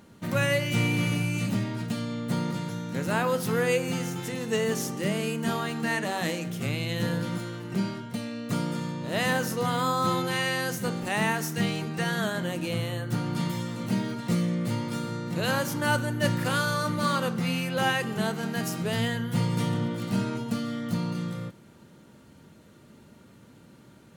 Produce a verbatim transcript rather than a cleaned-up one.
Cause I was raised to this day knowing that I can, as long as the past ain't done again. Cause nothing to come ought to be like nothing that's been.